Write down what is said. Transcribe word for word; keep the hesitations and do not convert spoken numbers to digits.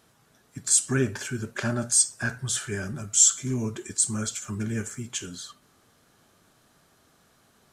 It spread through the planet's atmosphere and obscured its most familiar features.